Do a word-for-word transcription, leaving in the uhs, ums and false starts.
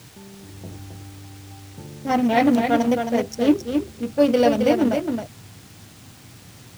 பாருங்க நம்ம கலந்து கலந்து வச்சு இப்போ இதுல வந்து நம்ம நம்ம